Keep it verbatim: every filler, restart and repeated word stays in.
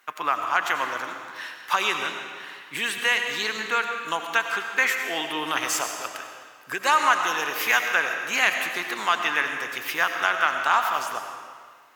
yapılan harcamaların payının yüzde yirmi dört nokta kırk beş olduğunu hesapladı. Gıda maddeleri fiyatları diğer tüketim maddelerindeki fiyatlardan daha fazla